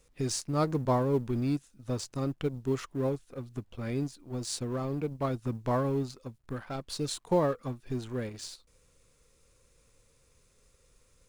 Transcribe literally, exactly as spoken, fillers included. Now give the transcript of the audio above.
His snug burrow beneath the stunted bush growth of the plains was surrounded by the burrows of perhaps a score of his race.